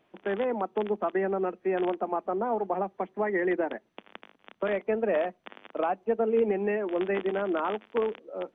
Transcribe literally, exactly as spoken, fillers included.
ಮತ್ತೊಂದು ಸಭೆಯನ್ನ ನಡೆಸಿ ಅನ್ನುವಂತ ಮಾತನ್ನ ಅವರು ಬಹಳ ಸ್ಪಷ್ಟವಾಗಿ ಹೇಳಿದ್ದಾರೆ. ಸೊ ಯಾಕೆಂದ್ರೆ ರಾಜ್ಯದಲ್ಲಿ ನಿನ್ನೆ ಒಂದೇ ದಿನ ನಾಲ್ಕು